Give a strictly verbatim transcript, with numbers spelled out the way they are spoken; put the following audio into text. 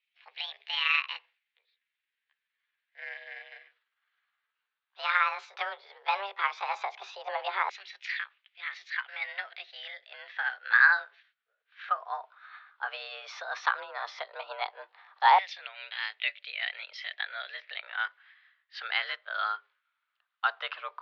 problem, det er, at mm, vi har altså, det er jo vanvittigt paradoksalt, at jeg selv skal sige det, men vi har altså så travlt. Vi har så travlt med at nå det hele inden for meget få år, og vi sidder og sammenligner os selv med hinanden. Der er altid nogen, der er dygtigere end en selv, der er noget lidt længere, som er lidt bedre. Og det kan du